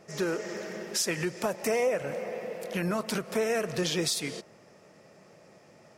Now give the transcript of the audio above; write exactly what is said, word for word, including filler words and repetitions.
De, c'est le pater, le Notre Père de Jésus.